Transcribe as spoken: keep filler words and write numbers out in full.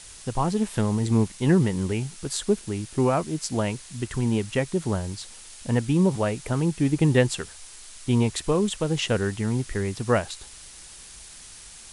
The positive film is moved intermittently but swiftly throughout its length between the objective lens and a beam of light coming through the condenser, being exposed by the shutter during the periods of rest.